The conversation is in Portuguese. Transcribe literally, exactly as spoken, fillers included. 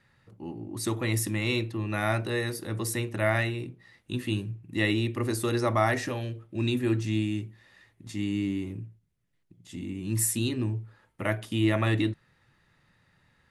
o, o seu conhecimento, nada, é, é você entrar e, enfim. E aí professores abaixam o nível de, de, de ensino para que a maioria